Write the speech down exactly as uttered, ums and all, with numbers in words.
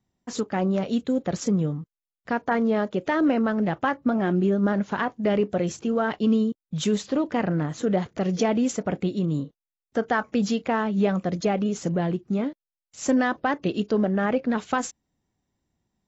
Sukanya itu tersenyum. Katanya kita memang dapat mengambil manfaat dari peristiwa ini, justru karena sudah terjadi seperti ini. Tetapi jika yang terjadi sebaliknya? Senapati itu menarik nafas.